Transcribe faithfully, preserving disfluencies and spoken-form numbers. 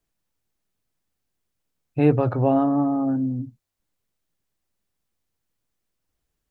हे भगवान।